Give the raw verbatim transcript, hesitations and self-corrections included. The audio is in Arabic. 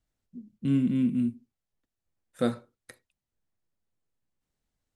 امم امم ف